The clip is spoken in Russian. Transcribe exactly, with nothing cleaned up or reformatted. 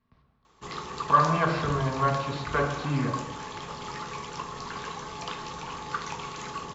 помешанный на чистоте.